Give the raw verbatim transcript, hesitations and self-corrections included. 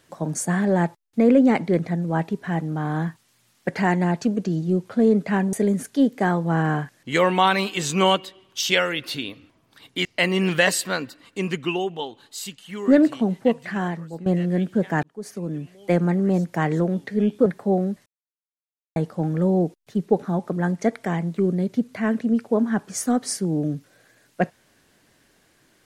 ของสหรัฐในระยะเดือนธันวาที่ผ่านมาประธานาธิบดียูเครนท่านเซเลนสกี้กล่าวว่า Your money is not charity. It's an investment in the global security. เงินของพวกท่านบ่แม่นเงินเพื่อการกุศลแต่มันแม่นการลงทุนเพื่อคงใจของโลกที่พวกเขากำลังจัดการอยู่ในทิศทางที่มีความรับผิดชอบสูง